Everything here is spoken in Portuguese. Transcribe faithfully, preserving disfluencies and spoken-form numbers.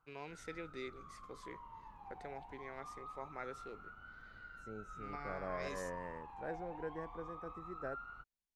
O nome seria o dele, se fosse pra ter uma opinião assim formada sobre. Sim, sim, cara. Mas É... Traz uma grande representatividade.